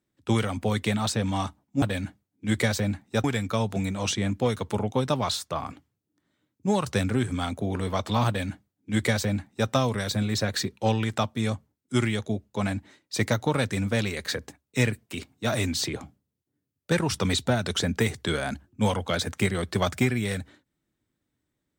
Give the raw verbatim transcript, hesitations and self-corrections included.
Tuiran poikien asemaa muiden Nykäsen ja muiden kaupungin osien poikaporukoita vastaan. Nuorten ryhmään kuuluivat Lahden, Nykäsen ja Tauriaisen lisäksi Olli Tapio, Yrjö Kukkonen sekä Koretin veljekset Erkki ja Ensio. Perustamispäätöksen tehtyään nuorukaiset kirjoittivat kirjeen